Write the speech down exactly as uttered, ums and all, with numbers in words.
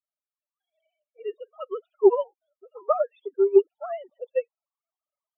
It is a public school with a large degree in scientific